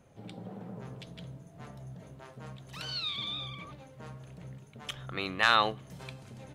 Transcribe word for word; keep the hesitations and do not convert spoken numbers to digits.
I mean, now